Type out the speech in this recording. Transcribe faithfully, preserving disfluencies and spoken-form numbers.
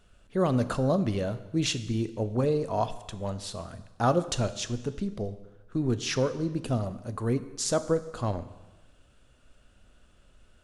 Here on the Columbia, we should be away off to one side, out of touch with the people who would shortly become a great separate column.